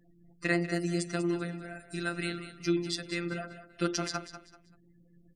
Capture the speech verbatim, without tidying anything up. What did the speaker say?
Trenta dies té el novembre i l'abril, juny i setembre, tots els sants.